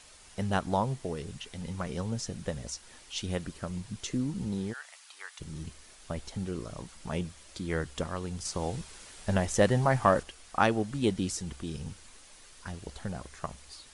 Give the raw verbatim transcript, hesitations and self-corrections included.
In that long voyage, and in my illness at Venice, she had become too near and dear to me, my tender love, my dear darling soul, and I said in my heart, I will be a decent being. I will turn out trumps.